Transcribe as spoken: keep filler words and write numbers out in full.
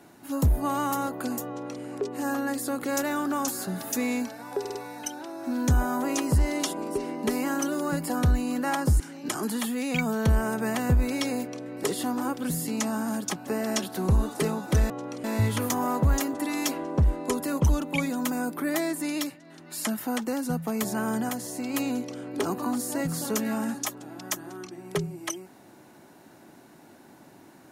Fofoca, ela só quer é o nosso fim. Não existe, nem a lua é tão linda assim. Não desvia o olhar, baby. Deixa-me apreciar de perto o teu beijo. Logo entre o teu corpo e o meu crazy. Safadeza paisana assim, não consegue sonhar.